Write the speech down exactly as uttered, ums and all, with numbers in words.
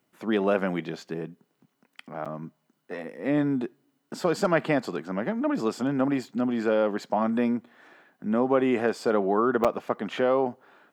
three eleven we just did. Um, and so I semi-canceled it because I'm like, nobody's listening. Nobody's nobody's uh, responding. Nobody has said a word about the fucking show.